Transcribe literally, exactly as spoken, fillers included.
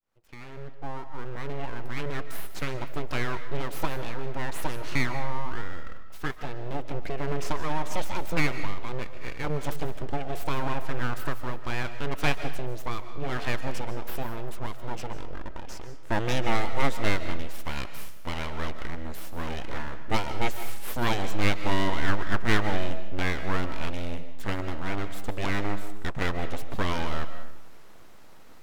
or, or money or lineups trying to think out, you know, some angle, somehow, uh, fucking making Peterman shit. Well, it's just, it's not that. I'm, I'm just gonna completely stay away from all stuff like that. And the fact that seems that you don't have legitimate feelings with legitimate motivation. For me, there, there's not many stats that I wrote on this slate. Uh, well, this slate is not low. I, I probably not run any tournament lineups, to be honest. I probably just pro, uh,